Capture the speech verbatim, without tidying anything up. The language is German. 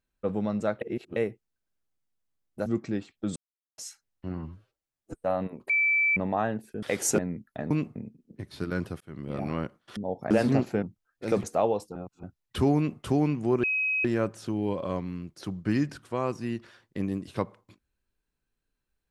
Oder wo man sagt, ey, ey das ist wirklich besonders. Mhm. Dann normalen Film. Excellent. Ein, ein exzellenter Film, ja. ja auch ein exzellenter Film. Ich glaube, Star Wars der Film. Ton, Ton wurde ja zu, ähm, zu Bild quasi in den, ich glaube,